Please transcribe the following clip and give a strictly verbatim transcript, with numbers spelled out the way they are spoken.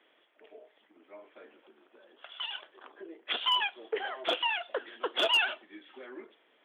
Oh, it was rather famous in his day. Look at it. Square root.